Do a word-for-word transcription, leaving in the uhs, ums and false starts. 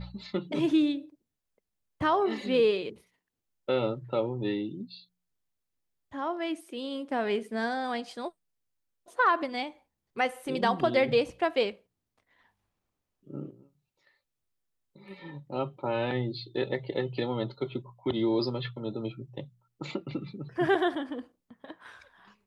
E talvez, Ah, talvez. talvez sim, talvez não, a gente não sabe, né? Mas se me dá um poder Entendi. desse pra ver. Hum, Rapaz, é, é aque- é aquele momento que eu fico curioso, mas com medo ao mesmo tempo.